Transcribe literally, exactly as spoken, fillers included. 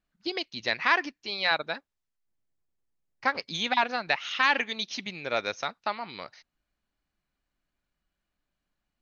Yemek yiyeceksin. Her gittiğin yerde. Kanka iyi versen de her gün iki bin lira desen, tamam mı?